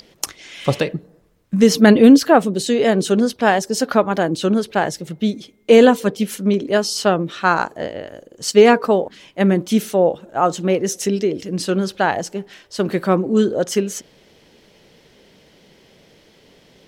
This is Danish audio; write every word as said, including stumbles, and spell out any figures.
fra staten? Hvis man ønsker at få besøg af en sundhedsplejerske, så kommer der en sundhedsplejerske forbi. Eller for de familier, som har øh, svære kår, at man de får automatisk tildelt en sundhedsplejerske, som kan komme ud og tilse.